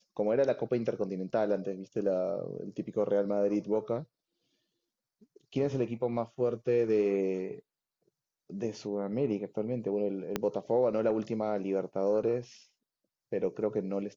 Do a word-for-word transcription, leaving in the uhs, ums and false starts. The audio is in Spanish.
como era la Copa Intercontinental antes, viste la, el típico Real Madrid-Boca, ¿quién es el equipo más fuerte de, de Sudamérica actualmente? Bueno, el, el Botafogo ganó la última Libertadores, pero creo que no le